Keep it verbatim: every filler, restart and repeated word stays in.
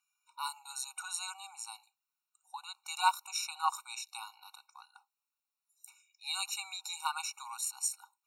اندازه تو زر نمیزنی. خودت درخت و شناخت بهش دهن نداد والا. اینا که میگی همش درست اصلا.